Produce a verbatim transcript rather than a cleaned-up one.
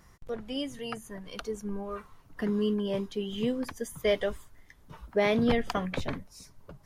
For these reasons, it is more convenient to use the set of Wannier functions.